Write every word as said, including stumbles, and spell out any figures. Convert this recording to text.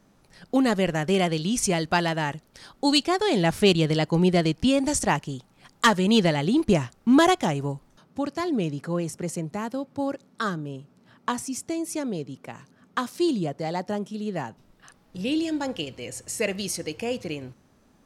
Una verdadera delicia al paladar. Ubicado en la Feria de la Comida de Tiendas Traqui, Avenida La Limpia, Maracaibo. Portal Médico es presentado por A M E, Asistencia Médica. Afíliate a la tranquilidad. Lilian Banquetes, servicio de catering.